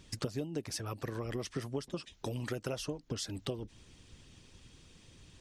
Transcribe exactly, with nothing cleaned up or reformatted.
situación de que se va a prorrogar los presupuestos con un retraso pues en todo.